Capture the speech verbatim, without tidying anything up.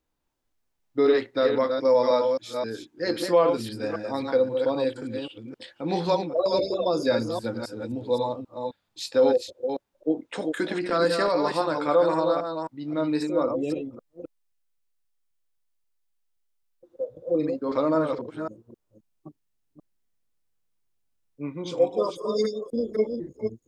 Börekler, baklavalar, işte hepsi vardır bizde yani. Ankara mutfağına yakındır. Ya, muhlama olmaz yani bizde mesela. Muhlama işte o, o, o çok kötü bir tane şey var. Lahana, kara lahana bilmem nesi var. Yani, o yemeği de o kara lahana yapmış. Hı hı. O tarafta